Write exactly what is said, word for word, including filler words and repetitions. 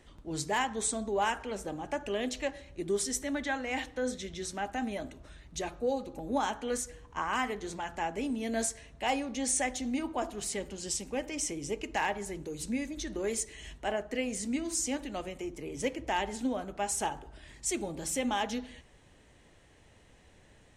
Os dados são do Atlas da Mata Atlântica e do Sistema de Alertas de Desmatamento. De acordo com o Atlas, a área desmatada em Minas caiu de sete mil quatrocentos e cinquenta e seis hectares em dois mil e vinte e dois para três mil cento e noventa e três hectares no ano passado. Segundo a CEMAD,